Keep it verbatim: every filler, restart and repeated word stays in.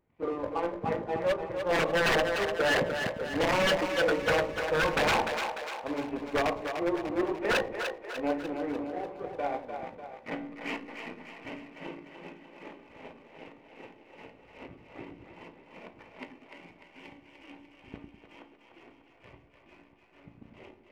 So I, I, I know this is all very that now it's going to drop the curve back. I'm going to just drop the curve a little bit, and that's going to bring the whole foot back back.